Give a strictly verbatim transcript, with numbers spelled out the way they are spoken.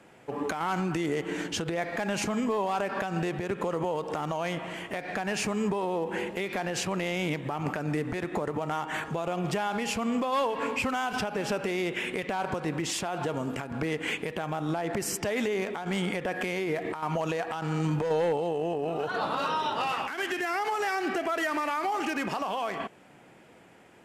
কান দিয়ে শুধু এক কানে শুনবো আর এক কান দিয়ে বের করবো তা নয়, এক কানে শুনবো এ কানে শুনে বাম কান দিয়ে বের করবো না, বরং যা আমি শুনবো শোনার সাথে সাথে এটার প্রতি বিশ্বাস যেমন থাকবে, এটা আমার লাইফ স্টাইলে আমি এটাকে আমলে আনবো। আমি যদি আমলে আনতে পারি, আমার আমল যদি ভালো হয়,